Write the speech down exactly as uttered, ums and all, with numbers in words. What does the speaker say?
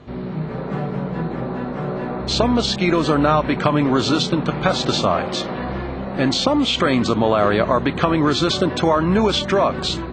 Some mosquitoes are now becoming resistant to pesticides, and some strains of malaria are becoming resistant to our newest drugs.